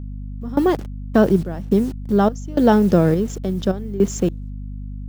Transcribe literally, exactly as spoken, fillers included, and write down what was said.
Muhammad Faisal Ibrahim, Lau Siew Lang Doris and John Le Say.